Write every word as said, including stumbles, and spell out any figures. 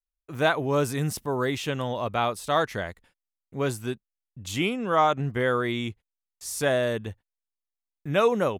that was inspirational about Star Trek was that Gene Roddenberry said, no, no,